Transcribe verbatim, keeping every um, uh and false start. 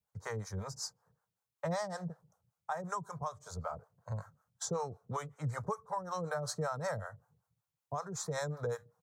occasions, and I have no compunctions about it. Mm. So when, if you put Corey Lewandowski on air, understand that